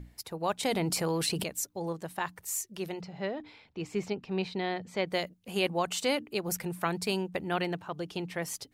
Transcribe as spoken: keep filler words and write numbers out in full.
to watch it until she gets all of the facts given to her. The Assistant Commissioner said that he had watched it. It was confronting, but not in the public interest